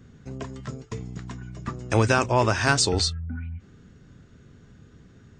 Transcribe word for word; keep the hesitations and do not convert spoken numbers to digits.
And without all the hassles,